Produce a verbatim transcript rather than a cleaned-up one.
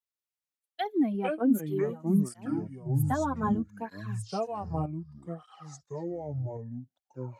pewnej japońskiej wiosce stała malutka Hasia.